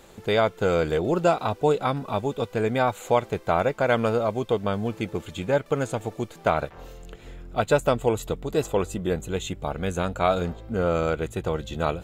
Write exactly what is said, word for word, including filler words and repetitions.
tăiat leurda, apoi am avut o telemea foarte tare, care am avut-o mai mult timp în frigider până s-a făcut tare. Aceasta am folosit-o. Puteți folosi, bineînțeles, și parmezan ca în uh, rețeta originală.